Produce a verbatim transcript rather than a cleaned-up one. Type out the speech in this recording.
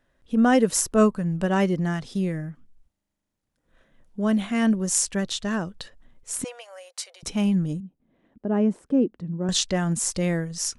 He might have spoken, but I did not hear. One hand was stretched out, seemingly to detain me, but I escaped and rushed downstairs.